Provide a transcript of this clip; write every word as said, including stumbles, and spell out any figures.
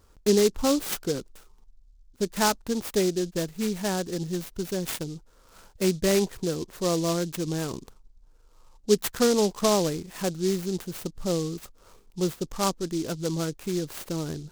In a postscript, the captain stated that he had in his possession a banknote for a large amount, which Colonel Crawley had reason to suppose was the property of the Marquis of Stein.